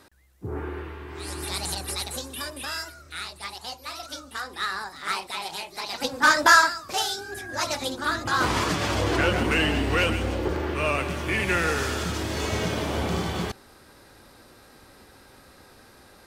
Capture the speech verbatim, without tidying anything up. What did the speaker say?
Got a head like a ping pong ball. I've got a head like a ping pong ball. I've got a head like a ping pong ball. Ping like a ping pong ball. Ending with the Keener.